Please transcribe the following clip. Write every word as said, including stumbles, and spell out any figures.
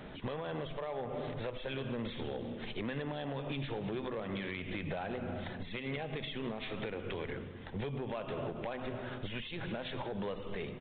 Ми маємо справу з абсолютним злом, і ми не маємо іншого вибору, ніж йти далі, звільняти всю нашу територію, вибивати окупантів з усіх наших областей.